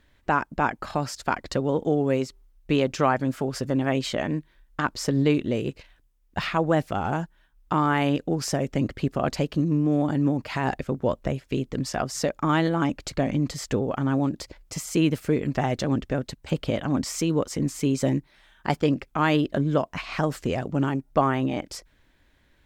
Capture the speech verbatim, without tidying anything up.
that that cost factor will always be a driving force of innovation. Absolutely. However, I also think people are taking more and more care over what they feed themselves. So I like to go into store and I want to see the fruit and veg. I want to be able to pick it. I want to see what's in season. I think I eat a lot healthier when I'm buying it